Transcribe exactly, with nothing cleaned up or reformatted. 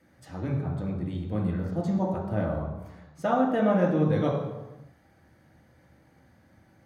작은 감정들이 이번 일로 터진 것 같아요. 싸울 때만 해도 내가